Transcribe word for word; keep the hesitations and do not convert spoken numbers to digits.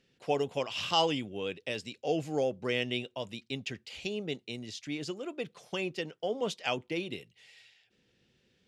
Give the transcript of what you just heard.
quote unquote Hollywood as the overall branding of the entertainment industry is a little bit quaint and almost outdated.